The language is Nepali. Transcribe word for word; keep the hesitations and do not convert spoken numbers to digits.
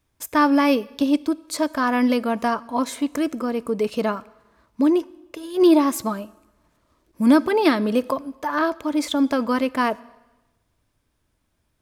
प्रस्तावलाई केही तुच्छ कारणले गर्दा अस्वीकृत गरेको देखेर म निकै निराश भएँ। हुन पनि हामीले कम्ता परिश्रम त गरेका